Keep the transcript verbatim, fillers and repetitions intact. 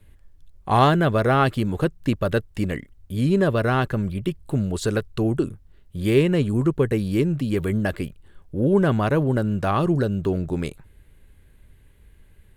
ஆனவராகி முகத்தி பதத்தினள் ஈனவராகம் இடிக்கும் முசலத்தோடு ஏன யொழுபடை யேந்திய வெண்ணகை ஊன மறவுணர்ந் தாருளத் தோங்குமே.